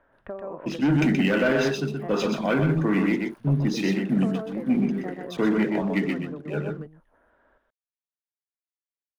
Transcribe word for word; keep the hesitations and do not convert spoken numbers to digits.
Das Mögliche gewährleistet, dass an allen Projekten dieselben Methoden und Werkzeuge angewendet werden.